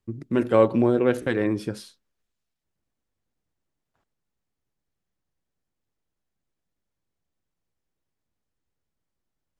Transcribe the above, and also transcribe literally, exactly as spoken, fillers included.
Mercado como de referencias.